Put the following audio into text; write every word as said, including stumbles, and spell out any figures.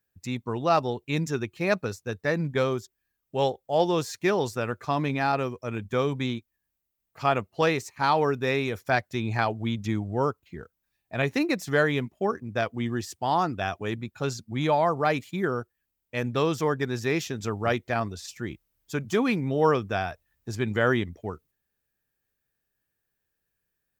deeper level into the campus that then goes, well, all those skills that are coming out of an Adobe kind of place, how are they affecting how we do work here? And I think it's very important that we respond that way because we are right here and those organizations are right down the street. So doing more of that has been very important.